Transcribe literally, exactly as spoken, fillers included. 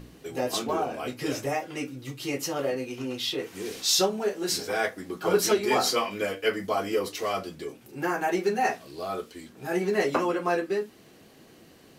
They That's why, like because that. that nigga, you can't tell that nigga he ain't shit. Yeah. Somewhere, listen. Exactly, because he did why. something that everybody else tried to do. Nah, not even that. A lot of people. Not even that. You know what it might have been?